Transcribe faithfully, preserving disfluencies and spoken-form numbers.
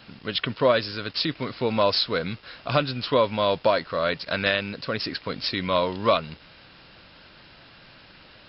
which comprises of a two point four mile swim, one hundred twelve mile bike ride, and then twenty-six point two mile run.